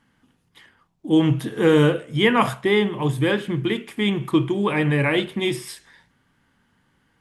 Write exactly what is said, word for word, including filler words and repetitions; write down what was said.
Und äh, je nachdem, aus welchem Blickwinkel du ein Ereignis